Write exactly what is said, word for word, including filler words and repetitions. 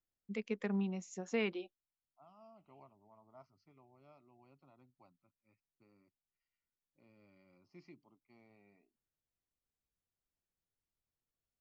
de que termines esa serie. Ah, qué bueno, qué bueno, gracias. Sí, lo voy a, lo voy a tener en cuenta. Este, eh, sí, sí, porque